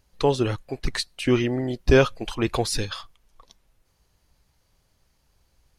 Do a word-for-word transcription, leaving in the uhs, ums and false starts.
l'importance de la contexture immunitaire contre les cancers.